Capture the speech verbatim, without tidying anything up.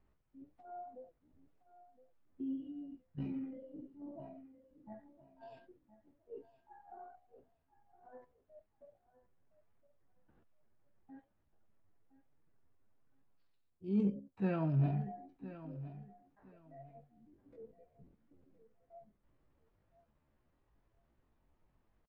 Então, então,